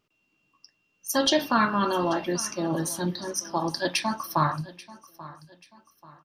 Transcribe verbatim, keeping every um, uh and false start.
Such a farm on a larger scale is sometimes called a truck farm.